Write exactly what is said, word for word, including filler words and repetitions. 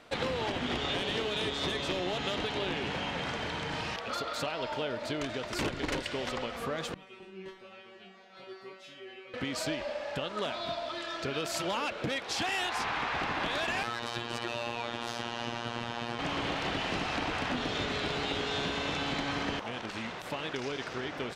And U N H takes a one nothing lead. So, Cy Leclerc, too. He's got the second most goals among freshmen. B C. Dunlap to the slot. Big chance. And Erickson scores. Man, does he find a way to create those